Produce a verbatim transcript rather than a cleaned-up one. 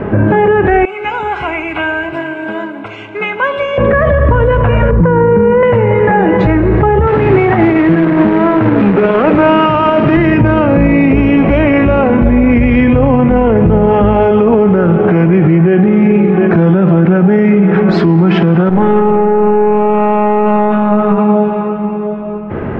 సుమశరమా